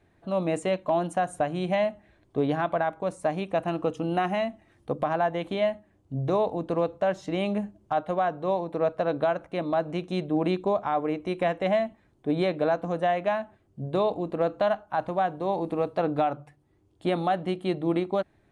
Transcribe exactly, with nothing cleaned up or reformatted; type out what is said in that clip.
कथनों में से कौन सा सही है, तो यहाँ पर आपको सही कथन को चुनना है। तो पहला देखिए, दो उत्तरोत्तर श्रृंग अथवा दो उत्तरोत्तर गर्त के मध्य की दूरी को आवृत्ति कहते हैं, तो ये गलत हो जाएगा। दो उत्तरोत्तर अथवा दो उत्तरोत्तर गर्त के मध्य की दूरी को